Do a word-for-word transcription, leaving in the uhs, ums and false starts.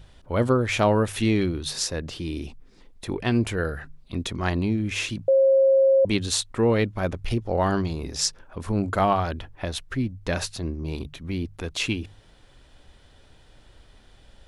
Whoever shall refuse, said he, to enter into my new sheep be destroyed by the papal armies, of whom God has predestined me to be the chief.